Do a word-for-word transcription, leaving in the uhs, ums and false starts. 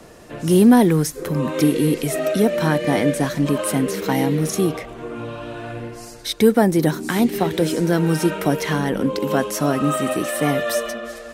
GEMALost punkt de ist Ihr Partner in Sachen lizenzfreier Musik. Stöbern Sie doch einfach durch unser Musikportal und überzeugen Sie sich selbst.